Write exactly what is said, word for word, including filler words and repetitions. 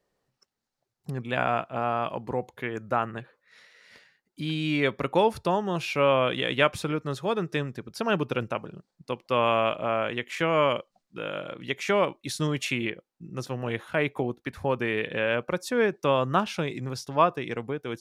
для е, обробки даних. І прикол в тому, що я, я абсолютно згоден тим, типу, це має бути рентабельно. Тобто, е, якщо, е, якщо існуючі, назвемо їх, хай-код підходи е, працюють, то нащо інвестувати і робити